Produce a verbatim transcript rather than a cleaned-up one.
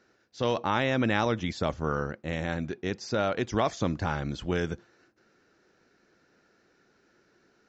So I am an allergy sufferer, and it's uh, it's rough sometimes with